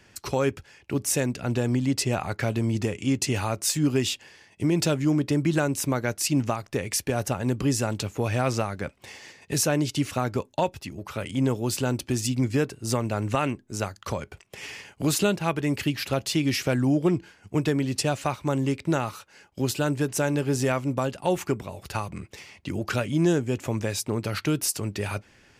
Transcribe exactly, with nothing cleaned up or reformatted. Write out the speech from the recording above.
Kolb, Dozent an der Militärakademie der E T H Zürich. Im Interview mit dem Bilanzmagazin wagt der Experte eine brisante Vorhersage. Es sei nicht die Frage, ob die Ukraine Russland besiegen wird, sondern wann, sagt Kolb. Russland habe den Krieg strategisch verloren und der Militärfachmann legt nach. Russland wird seine Reserven bald aufgebraucht haben. Die Ukraine wird vom Westen unterstützt und der hat